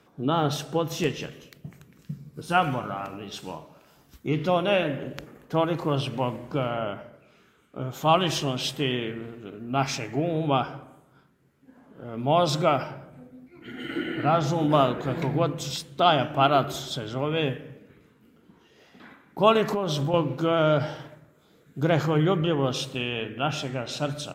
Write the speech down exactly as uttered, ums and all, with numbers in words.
nas podsjećati. Zaboravili smo. I to ne toliko zbog uh, faličnosti našeg uma, mozga, razuma, kako god taj aparat se zove, koliko zbog uh, greholjubljivosti našega srca.